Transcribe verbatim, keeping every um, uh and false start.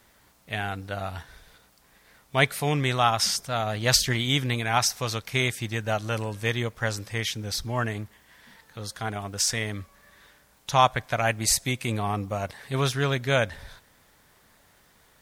And uh, Mike phoned me last uh, yesterday evening and asked if it was okay if he did that little video presentation this morning. It was kind of on the same topic that I'd be speaking on, but it was really good.